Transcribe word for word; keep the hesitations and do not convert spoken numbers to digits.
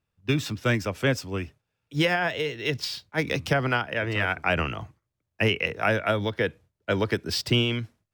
do some things offensively. Yeah, it, it's I, Kevin. I, I mean, I, I don't know. I, I I look at I look at this team.